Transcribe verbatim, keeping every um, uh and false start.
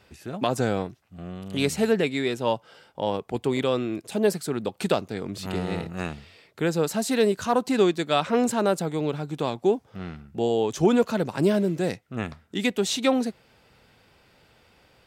있어요? 맞아요. 음. 이게 색을 내기 위해서 어, 보통 이런 천연색소를 넣기도 않대요 음식에. 음, 음. 그래서 사실은 이 카로티노이드가 항산화 작용을 하기도 하고 음. 뭐 좋은 역할을 많이 하는데 음. 이게 또 식용색